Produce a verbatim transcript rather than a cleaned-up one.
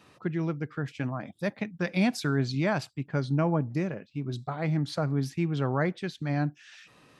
could you live the Christian life? That could, the answer is yes, because Noah did it. He was by himself. He was, he was a righteous man.